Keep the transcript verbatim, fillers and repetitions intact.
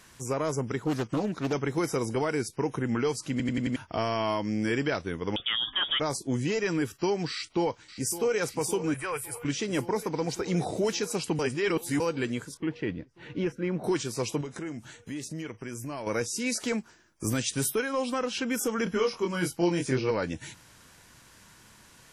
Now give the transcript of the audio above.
за разом приходят на ум, когда приходится разговаривать с прокремлевскими а, ребятами, потому что раз уверены в том, что история способна делать исключения просто потому, что им хочется, чтобы Россия сделала для них исключение. И если им хочется, чтобы Крым весь мир признал российским, значит, история должна расшибиться в лепешку, но исполнить их желание.